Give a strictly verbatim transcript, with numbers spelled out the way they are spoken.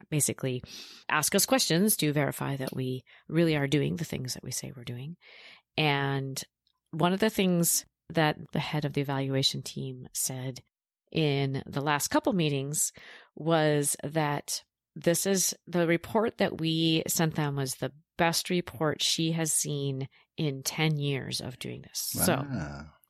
basically ask us questions to verify that we really are doing the things that we say we're doing. And one of the things that the head of the evaluation team said in the last couple meetings was that this is the report that we sent them was the best report she has seen in ten years of doing this. Wow. So